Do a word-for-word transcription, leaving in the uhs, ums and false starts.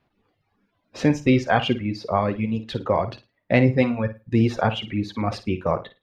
Since these attributes are unique to God, anything with these attributes must be God.